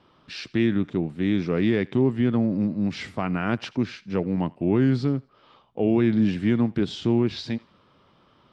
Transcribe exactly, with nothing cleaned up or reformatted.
espelho que eu vejo aí é que ou viram um, uns fanáticos de alguma coisa, ou eles viram pessoas sem